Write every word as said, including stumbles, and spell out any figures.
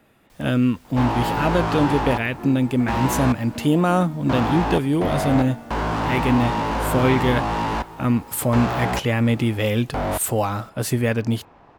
Ähm, und wie ich arbeite, und wir bereiten dann gemeinsam ein Thema und ein Interview, also eine eigene Folge ähm, von Erklär mir die Welt vor. Also ihr werdet nicht